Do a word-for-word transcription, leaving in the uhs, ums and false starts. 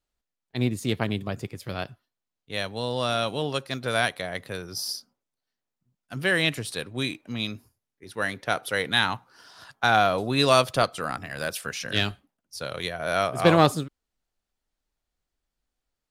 I need to see if I need to buy tickets for that. Yeah, we'll uh, we'll look into that guy because I'm very interested. We, I mean, he's wearing Tups right now. Uh, we love Tups around here, that's for sure. Yeah. So yeah, I'll, it's been I'll, a while since.